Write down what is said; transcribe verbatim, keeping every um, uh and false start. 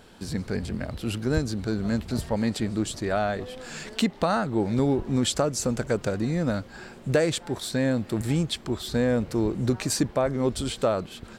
Os empreendimentos, os grandes empreendimentos, principalmente industriais, que pagam no, no estado de Santa Catarina dez por cento, vinte por cento do que se paga em outros estados.